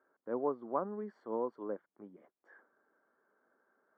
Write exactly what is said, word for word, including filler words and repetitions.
There was one resource left me yet.